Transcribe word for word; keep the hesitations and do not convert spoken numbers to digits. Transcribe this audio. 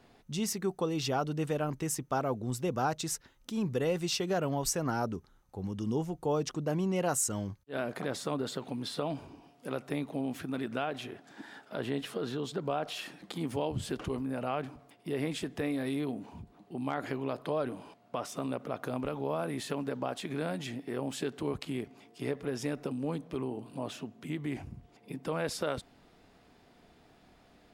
disse que o colegiado deverá antecipar alguns debates que em breve chegarão ao Senado, como o do novo Código da Mineração. A criação dessa comissão, ela tem como finalidade a gente fazer os debates que envolvem o setor minerário, e a gente tem aí o, o marco regulatório passando para a Câmara agora. Isso é um debate grande, é um setor que, que representa muito pelo nosso P I B. Então essa